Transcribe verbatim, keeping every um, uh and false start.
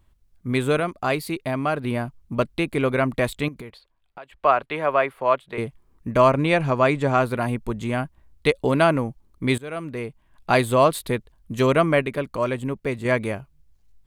ਮਿਜ਼ੋਰਮ ਆਈ C M R ਦੀਆਂ ਬੱਤੀ kilogram testing kits ਅੱਜ ਭਾਰਤੀ ਹਵਾਈ ਫ਼ੌਜ ਦੇ ਡੌਰਨੀਅਰ ਹਵਾਈ ਜਹਾਜ਼ ਰਾਹੀਂ ਪੁੱਜੀਆਂ ਤੇ ਉਨ੍ਹਾਂ ਨੂੰ ਮਿਜ਼ੋਰਮ ਦੇ ਆਈਜ਼ੌਲ ਸਥਿਤ ਜ਼ੋਰਮ ਮੈਡੀਕਲ ਕਾਲਜ ਨੂੰ ਭੇਜਿਆ ਗਿਆ।